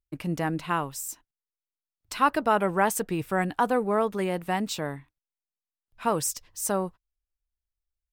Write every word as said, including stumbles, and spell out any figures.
a condemned house. Talk about a recipe for an otherworldly adventure. Host, so